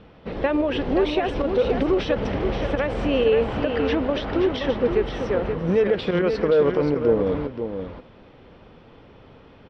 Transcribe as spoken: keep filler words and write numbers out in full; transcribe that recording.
Там может, ну сейчас вот дружат с Россией, так уже может лучше будет все. Мне легче живется, когда я об этом не думаю.